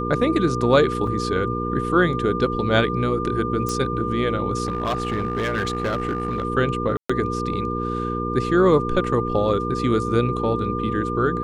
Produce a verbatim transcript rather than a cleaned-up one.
"I think it is delightful," he said, referring to a diplomatic note that had been sent to Vienna with some Austrian banners captured from the French by Wittgenstein, the hero of Petropol as he was then called in Petersburg.